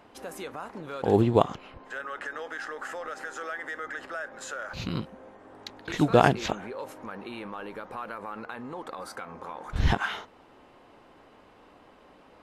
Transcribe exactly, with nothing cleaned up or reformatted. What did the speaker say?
Dass ihr warten würdet. Obi-Wan. General Kenobi schlug vor, dass wir so lange wie möglich bleiben, Sir. Hm. Kluger Einfall. Eben, wie oft mein ehemaliger Padawan einen Notausgang braucht. Ja.